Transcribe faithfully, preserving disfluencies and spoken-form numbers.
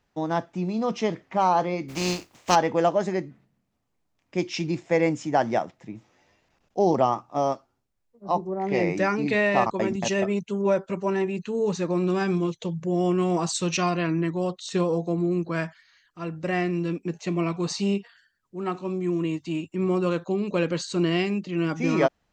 un attimino cercare di fare quella cosa che, che ci differenzi dagli altri. Ora, eh, Sicuramente, ok, il anche come timer. dicevi tu e proponevi tu, secondo me è molto buono associare al negozio o comunque al brand, mettiamola così, una community, in modo che comunque le persone entrino e abbiano Sì, una